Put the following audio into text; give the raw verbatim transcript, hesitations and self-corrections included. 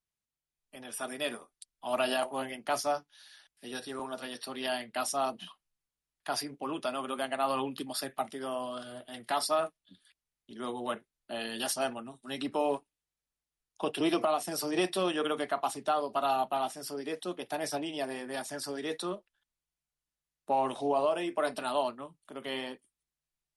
en el Sardinero. Ahora ya juegan en casa. Ellos llevan una trayectoria en casa casi impoluta, ¿no? Creo que han ganado los últimos seis partidos en casa. Y luego, bueno, eh, ya sabemos, ¿no? Un equipo construido para el ascenso directo, yo creo que capacitado para, para el ascenso directo, que está en esa línea de, de ascenso directo por jugadores y por entrenador, ¿no? Creo que